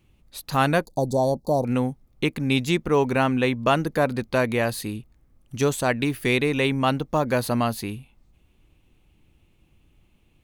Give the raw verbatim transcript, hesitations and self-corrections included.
ਸਥਾਨਕ ਅਜਾਇਬ ਘਰ ਨੂੰ ਇੱਕ ਨਿੱਜੀ ਪ੍ਰੋਗਰਾਮ ਲਈ ਬੰਦ ਕਰ ਦਿੱਤਾ ਗਿਆ ਸੀ, ਜੋ ਸਾਡੀ ਫੇਰੀ ਲਈ ਮੰਦਭਾਗਾ ਸਮਾਂ ਸੀ।